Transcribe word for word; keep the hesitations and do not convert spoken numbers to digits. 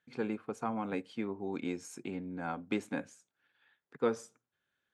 particularly for someone like you who is in uh, business, because